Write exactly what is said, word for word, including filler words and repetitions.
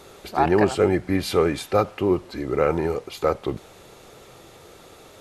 Njemu sam i pisao i statut i branio statut.